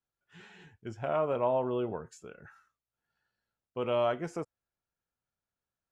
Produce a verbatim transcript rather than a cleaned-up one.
is how that all really works there. But uh, I guess that's